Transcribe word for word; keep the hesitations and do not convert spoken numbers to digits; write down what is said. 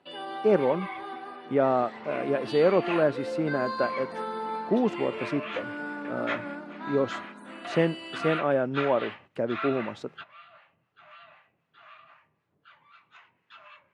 eron. Ja, ja se ero tulee siis siinä, että, että kuusi vuotta sitten, ää, jos sen, sen ajan nuori kävi puhumassa